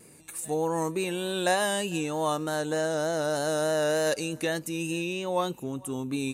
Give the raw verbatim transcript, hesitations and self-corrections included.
يكفر بالله وملائكته وكتبه